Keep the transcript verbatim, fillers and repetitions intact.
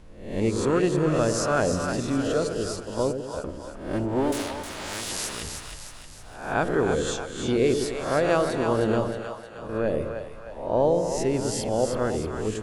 and exhorted him by signs to do justice among them, and rule. After which the apes cried out to one another, away, all save a small party which